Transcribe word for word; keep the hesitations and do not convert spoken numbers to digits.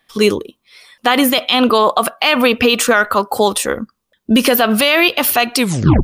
completely. That is the end goal of every patriarchal culture. Because a very effective